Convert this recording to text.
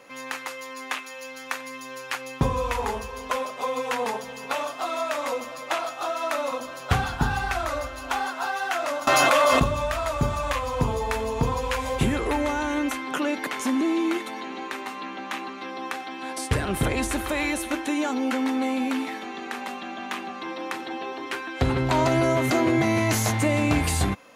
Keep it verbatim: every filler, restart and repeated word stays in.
Face to face with the younger me. All of the mistakes